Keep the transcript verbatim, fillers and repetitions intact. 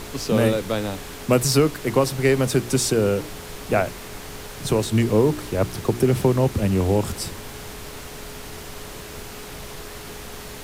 Of zo, nee. bijna. Maar het is ook... Ik was op een gegeven moment zo tussen... Uh, ja, zoals nu ook. Je hebt de koptelefoon op en je hoort...